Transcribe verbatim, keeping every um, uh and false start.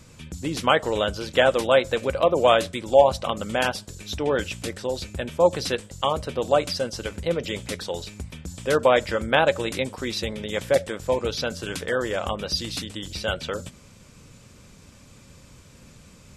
These microlenses gather light that would otherwise be lost on the masked storage pixels and focus it onto the light-sensitive imaging pixels, thereby dramatically increasing the effective photosensitive area on the C C D sensor.